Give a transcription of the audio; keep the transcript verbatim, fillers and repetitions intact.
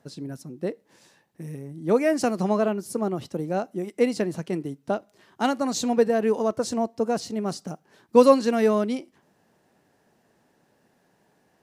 私皆さんで、えー、預言者の共柄の妻の一人がエリシャに叫んでいった。あなたのしもべである私の夫が死にました。ご存知のように